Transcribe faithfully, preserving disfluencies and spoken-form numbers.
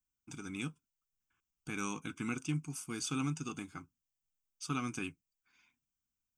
entretenido. Pero el primer tiempo fue solamente Tottenham. Solamente ahí.